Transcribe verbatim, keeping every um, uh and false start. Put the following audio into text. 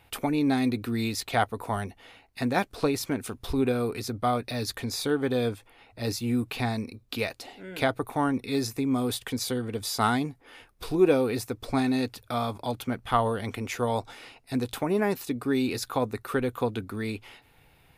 twenty-nine degrees Capricorn. And that placement for Pluto is about as conservative as you can get. Mm. Capricorn is the most conservative sign. Pluto is the planet of ultimate power and control. And the twenty-ninth degree is called the critical degree.